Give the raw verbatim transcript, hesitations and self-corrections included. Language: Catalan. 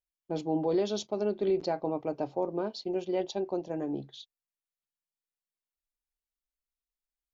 Les bombolles es poden utilitzar com a plataforma si no es llencen contra enemics.